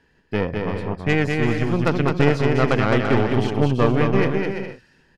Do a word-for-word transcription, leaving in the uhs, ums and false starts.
で、まあ、そのペース、自分たちのペースの中に相手を落とし込んだ上で、